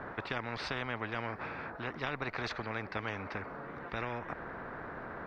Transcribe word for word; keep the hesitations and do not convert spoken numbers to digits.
mettiamo un seme, vogliamo, gli alberi crescono lentamente, però